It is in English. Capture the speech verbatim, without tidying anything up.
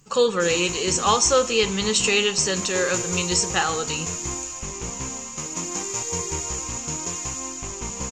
Kolvereid is also the administrative center of the municipality.